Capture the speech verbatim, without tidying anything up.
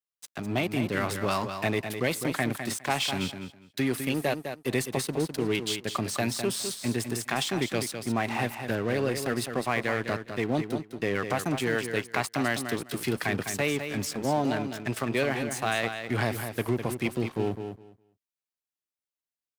made in there as well, and it raised some kind of discussion. Do you think that it is possible to reach the consensus in this discussion? Because you might have the railway service provider that they want to, their passengers, their customers to, to feel kind of safe and so on. And, and from the other hand side, you have the group of people who